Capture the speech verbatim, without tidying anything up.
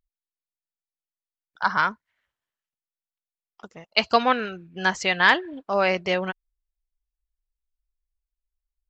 Ajá. Ok. ¿Es como n- nacional o es de una?